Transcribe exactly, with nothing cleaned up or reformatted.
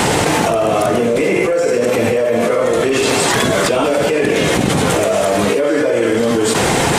Uh, you know, any president can have incredible visions. John F. Kennedy, um, everybody remembers